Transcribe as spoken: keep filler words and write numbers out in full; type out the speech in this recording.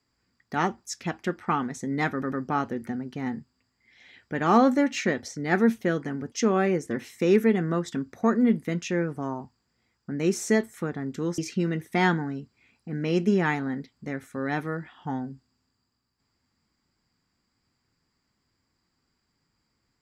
Dots kept her promise and never bothered them again. But all of their trips never filled them with joy as their favorite and most important adventure of all, when they set foot on Dulce's human family and made the island their forever home.